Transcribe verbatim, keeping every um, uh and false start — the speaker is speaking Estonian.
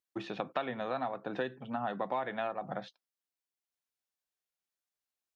busse saab Tallinna tänavatel sõitmas näha juba paari nädala pärast.